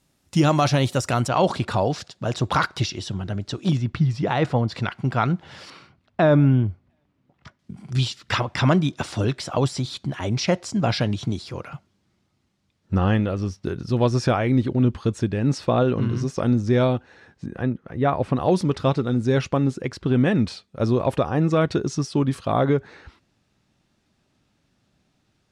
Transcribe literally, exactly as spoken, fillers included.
Die haben wahrscheinlich das Ganze auch gekauft, weil es so praktisch ist und man damit so easy peasy iPhones knacken kann. Ähm, wie kann, kann man die Erfolgsaussichten einschätzen? Wahrscheinlich nicht, oder? Nein, also sowas ist ja eigentlich ohne Präzedenzfall und mhm. es ist eine sehr, ein, ja, auch von außen betrachtet ein sehr spannendes Experiment. Also auf der einen Seite ist es so die Frage,